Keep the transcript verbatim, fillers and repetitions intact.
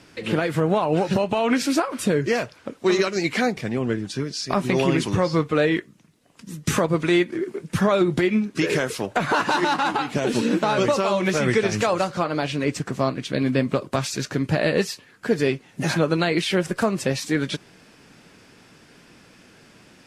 Late for a while. What Bob Holness was up to? Yeah. Well, you, I don't think you can, can you, on Radio two? It's, I think he was probably... Probably probing. Be careful. be, be careful. No, but Bob Holness is good dangerous. as gold. I can't imagine he took advantage of any of them blockbusters competitors, could he? It's nah. not the nature of the contest. He'd have just